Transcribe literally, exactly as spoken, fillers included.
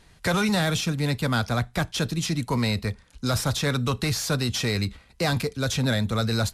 Carolina Herschel viene chiamata la cacciatrice di comete, la sacerdotessa dei cieli e anche la Cenerentola della